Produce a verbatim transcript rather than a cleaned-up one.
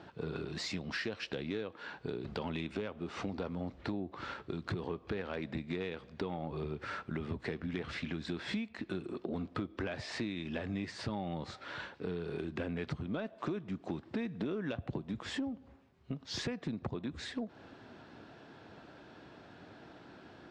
Euh, si on cherche d'ailleurs euh, dans les verbes fondamentaux euh, que repère Heidegger dans euh, le vocabulaire philosophique, euh, on ne peut placer la naissance euh, d'un être humain que du côté de la production. C'est une production.